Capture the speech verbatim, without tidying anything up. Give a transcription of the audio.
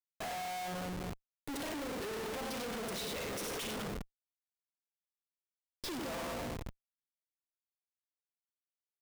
W takim prawdziwym procesie egzotycznym. Kino